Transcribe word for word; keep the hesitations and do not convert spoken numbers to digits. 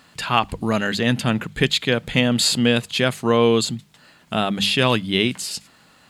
top runners. Anton Krupicka, Pam Smith, Jeff Rose, uh, Michelle Yates,